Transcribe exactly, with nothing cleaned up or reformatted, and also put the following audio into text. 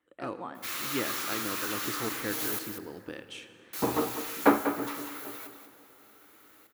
at oh, once. Yes, I know, but like his whole character is he's a little bitch.